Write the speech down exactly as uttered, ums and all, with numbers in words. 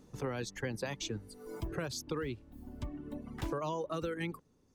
authorized transactions, press three. For all other inquiries,